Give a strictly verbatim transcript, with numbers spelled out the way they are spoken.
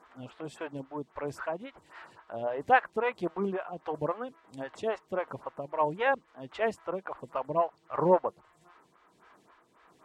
что сегодня будет происходить. Итак, треки были отобраны. Часть треков отобрал я, часть треков отобрал робот.